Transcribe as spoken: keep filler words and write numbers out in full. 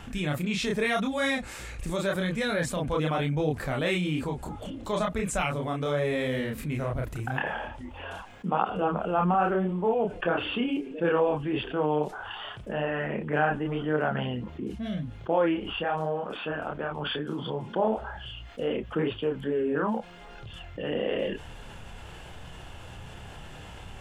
Finisce tre a due, tifosa della Fiorentina resta un po' di amaro in bocca. Lei co- co- cosa ha pensato quando è finita la partita? Ma la, l'amaro in bocca sì, però ho visto eh, grandi miglioramenti. Mm. Poi siamo, se abbiamo seduto un po', eh, questo è vero. Eh,